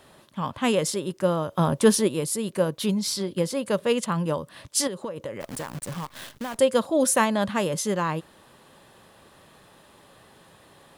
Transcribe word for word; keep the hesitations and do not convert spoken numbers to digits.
好、哦，他也是一个呃，就是也是一个军师，也是一个非常有智慧的人，这样子哈、哦。那这个户筛呢，他也是来